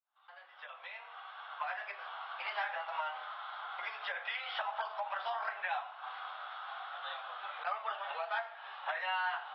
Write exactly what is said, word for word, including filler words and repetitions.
Anda dijamin, makanya kita, ini saya dan teman, begitu jadi semprot kompresor rendam. Kalau proses pembuatan hanya